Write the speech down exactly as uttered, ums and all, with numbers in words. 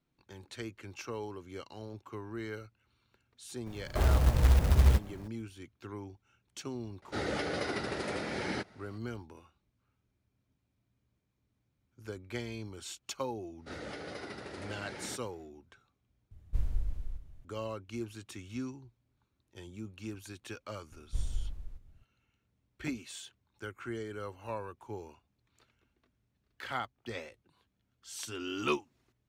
and take control of your own career, send your album and your music through TuneCore. Remember, the game is told, not sold. God gives it to you, and you gives it to others. Peace, the creator of horrorcore. Cop that. Salute.